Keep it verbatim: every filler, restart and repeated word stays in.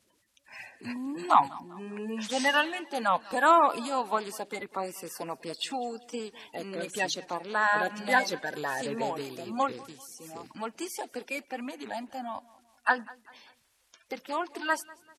No, mm, generalmente no, però io voglio sapere poi se sono piaciuti, mm, Ecco, mi sì. piace Allora, ti piace parlarne. Sì, parlare dei, dei molto, libri? moltissimo, Sì. moltissimo perché per me diventano, al- perché oltre la,